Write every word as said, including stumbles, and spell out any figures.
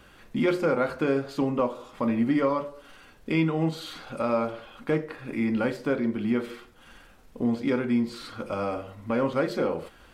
Die eerste regte Sondag van die nuwe jaar en ons uh, kyk en luister en beleef ons erediens uh, by ons huise af.